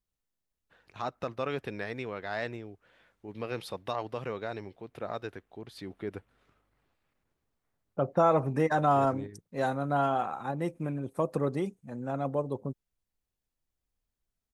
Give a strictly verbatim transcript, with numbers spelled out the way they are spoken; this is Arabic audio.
حتى لدرجة ان عيني وجعاني و... ودماغي مصدعة وظهري وجعني من كتر قعدة الكرسي وكده. طب تعرف دي انا، يعني يعني انا عانيت من الفترة دي ان انا برضو كنت